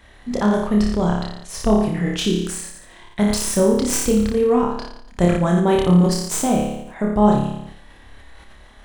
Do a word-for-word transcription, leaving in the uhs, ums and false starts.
and eloquent blood spoke in her cheeks, and so distinctly wrought that one might almost say her body.